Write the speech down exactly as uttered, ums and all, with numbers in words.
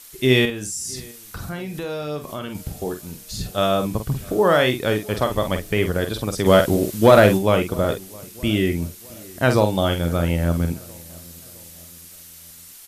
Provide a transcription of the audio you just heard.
is kind of unimportant. Um, but before I, I, I talk about my favorite, I just want to say what, what I like about being as all nine as I am. And